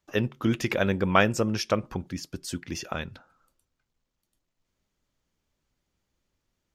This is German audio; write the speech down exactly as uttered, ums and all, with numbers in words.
endgültig einen gemeinsamen Standpunkt diesbezüglich ein.